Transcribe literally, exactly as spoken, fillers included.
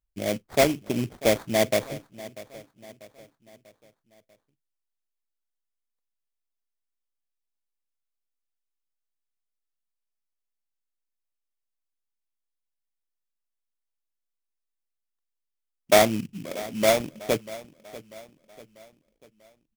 Ne yapacağım? Şimdi ne yaparsın? Ben ben ben